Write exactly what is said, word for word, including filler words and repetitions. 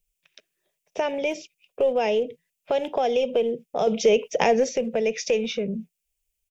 Some lists provide funcallable objects as a simple extension.